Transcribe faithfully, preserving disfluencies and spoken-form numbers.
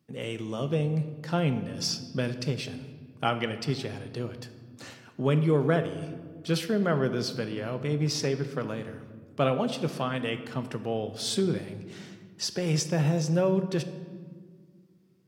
A loving kindness meditation. I'm going to teach you how to do it. When you're ready, just remember this video, maybe save it for later. But I want you to find a comfortable, soothing space that has no dis-